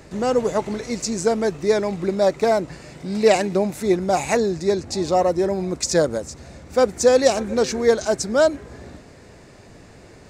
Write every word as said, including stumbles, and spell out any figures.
بحكم الالتزامات ديالهم بالمكان اللي عندهم فيه المحل ديال التجاره ديالهم والمكتبات، فبالتالي عندنا شويه الاثمان